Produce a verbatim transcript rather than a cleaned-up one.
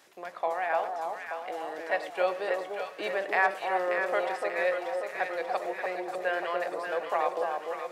my car out and test drove it. Even after purchasing it, having a couple things done on it was no problem.